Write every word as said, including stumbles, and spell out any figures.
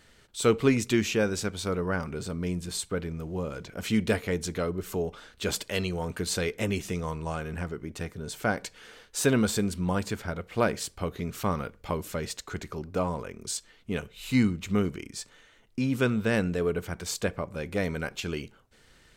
So please do share this episode around as a means of spreading the word. A few decades ago, before just anyone could say anything online and have it be taken as fact, CinemaSins might have had a place poking fun at po-faced critical darlings, you know, huge movies. Even then, they would have had to step up their game and actually